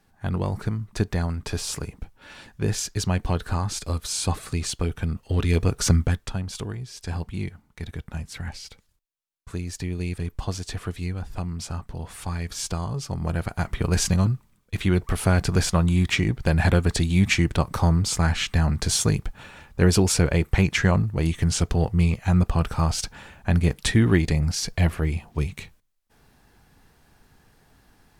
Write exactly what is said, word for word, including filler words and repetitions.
and welcome to Down to Sleep. This is my podcast of softly spoken audiobooks and bedtime stories to help you get a good night's rest. Please do leave a positive review, a thumbs up or five stars on whatever app you're listening on. If you would prefer to listen on YouTube, then head over to youtube.com slash down to sleep. There is also a Patreon where you can support me and the podcast and get two readings every week.